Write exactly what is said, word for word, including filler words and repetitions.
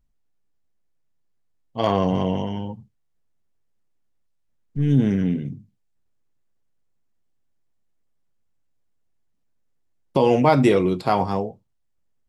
อ๋ออืมตกลงบ้านเดี่ยวหรือทาวน์เฮาส์